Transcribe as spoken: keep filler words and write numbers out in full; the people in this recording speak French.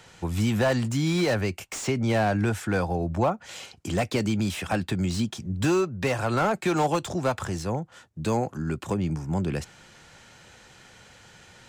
Vivaldi avec Ksenia Lefleur-Hautbois et l'Académie für Alte Musik de Berlin que l'on retrouve à présent dans le premier mouvement de la